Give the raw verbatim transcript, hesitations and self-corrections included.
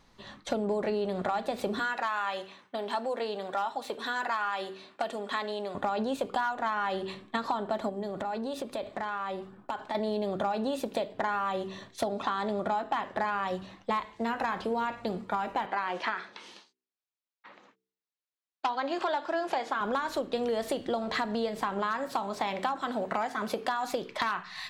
ชลบุรีหนึ่งร้อยเจ็ดสิบห้ารายนนทบุรีหนึ่งร้อยหกสิบห้ารายปทุมธานีหนึ่งร้อยยี่สิบเก้ารายนครปฐมหนึ่งร้อยยี่สิบเจ็ดรายปัตตานีหนึ่งร้อยยี่สิบเจ็ดรายสงขลาหนึ่งร้อยแปดรายและนราธิวาสหนึ่งร้อยแปดรายค่ะต่อกันที่คนละครึ่งเฟสสามล่าสุดยังเหลือสิทธิ์ลงทะเบียน สามล้านสองแสนเก้าพันหกร้อยสามสิบเก้า สิทธิ์ค่ะ